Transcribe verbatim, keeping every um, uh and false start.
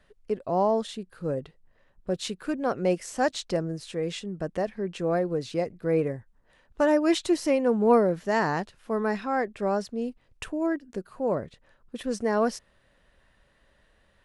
it all she could, but she could not make such demonstration but that her joy was yet greater. But I wish to say no more of that, for my heart draws me toward the court, which was now a